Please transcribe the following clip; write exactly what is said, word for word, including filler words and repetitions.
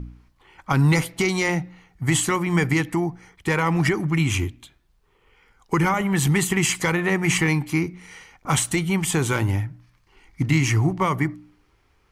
a nechtěně vyslovíme větu, která může ublížit. Odháním z mysli škaredé myšlenky a stydím se za ně. Když huba